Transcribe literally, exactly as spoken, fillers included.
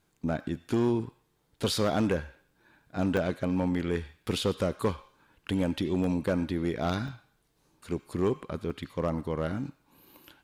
Nah itu terserah Anda. Anda akan memilih bersedekah dengan diumumkan di W A, grup-grup atau di koran-koran,